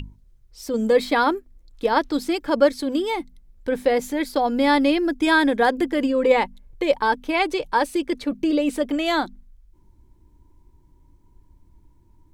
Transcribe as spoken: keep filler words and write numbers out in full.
सुंदरश्याम, क्या तुसें खबर सुनी ऐ? प्रोफैसर सौम्या ने मतेहान रद्द करी ओड़ेआ ऐ ते आखेआ ऐ जे अस इक छुट्टी लेई सकने आं!